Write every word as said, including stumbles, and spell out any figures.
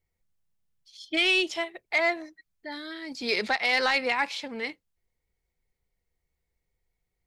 Gente, é, é verdade. Vai- É live action, né?